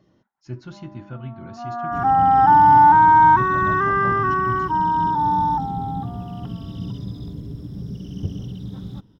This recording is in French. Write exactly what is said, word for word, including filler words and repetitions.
Cette société fabrique de l'acier structural pour les notamment pour Orange County.